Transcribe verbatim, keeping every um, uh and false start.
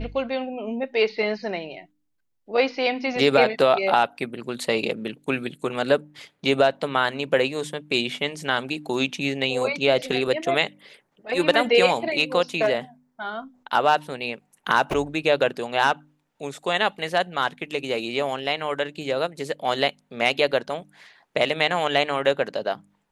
बिल्कुल भी उन- उनमें पेशेंस नहीं है। वही सेम चीज ये इसके बात तो आ- भी है। आपकी बिल्कुल सही है, बिल्कुल बिल्कुल, मतलब ये बात तो माननी पड़ेगी, उसमें पेशेंस नाम की कोई चीज नहीं कोई होती है चीज आजकल के नहीं है। बच्चों मैं में। क्यों वही मैं बताऊं देख क्यों? रही एक हूँ और उसका। चीज है। हाँ। अब आप सुनिए, आप लोग भी क्या करते होंगे, आप उसको है ना अपने साथ मार्केट लेके जाइए, ये ऑनलाइन ऑर्डर की जगह, जैसे ऑनलाइन मैं क्या करता हूँ, पहले मैं ना ऑनलाइन ऑर्डर करता था,